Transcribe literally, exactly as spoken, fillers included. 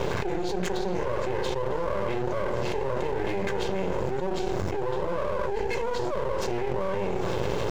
it was interesting about it as well. I mean, um, nothing really interests me because it was all about, it, it was all about saving money.